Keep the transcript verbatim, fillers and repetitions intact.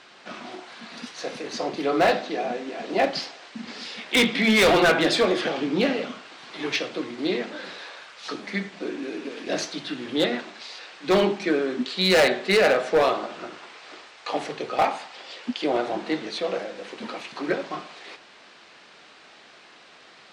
Ça fait cent kilomètres, il y a, il y a Niepce. Et puis on a bien sûr les Frères Lumière, le château Lumière, qu'occupe le, le, l'Institut Lumière, donc euh, qui a été à la fois un, un grand photographe, qui ont inventé bien sûr la, la photographie couleur. Hein.